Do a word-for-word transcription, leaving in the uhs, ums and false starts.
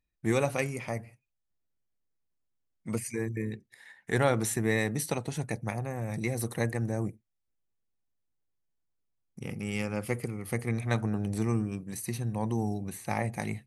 بيقولها في اي حاجه. بس ايه رايك؟ بس ب- بيس تلتاشر كانت معانا ليها ذكريات جامده قوي. يعني انا فاكر فاكر ان احنا كنا بننزلوا البلاي ستيشن نقعدوا بالساعات عليها.